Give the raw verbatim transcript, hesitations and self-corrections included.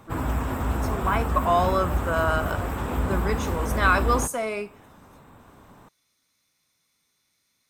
to like all of the the rituals. Now, I will say